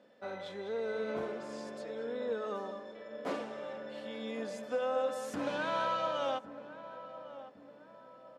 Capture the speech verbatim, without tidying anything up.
Magisterial, he's the smell.